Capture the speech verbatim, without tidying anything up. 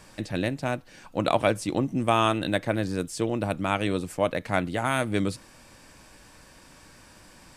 ein Talent hat. Und auch als sie unten waren in der Kanalisation, da hat Mario sofort erkannt, ja, wir müssen